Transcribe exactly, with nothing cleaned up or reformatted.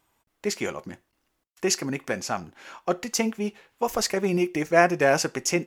Det skal jeg holde op med. Det skal man ikke blande sammen. Og det tænkte vi, hvorfor skal vi egentlig ikke det? Hvad er det, der er så betændt